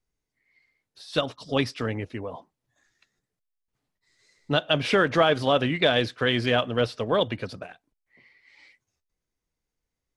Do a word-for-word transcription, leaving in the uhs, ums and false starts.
self-cloistering, if you will. Now, I'm sure it drives a lot of you guys crazy out in the rest of the world because of that.